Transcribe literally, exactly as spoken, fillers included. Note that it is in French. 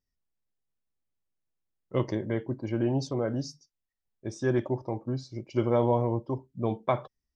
Ok, ben écoute, je l'ai mis sur ma liste. Et si elle est courte en plus, je, je devrais avoir un retour dans pas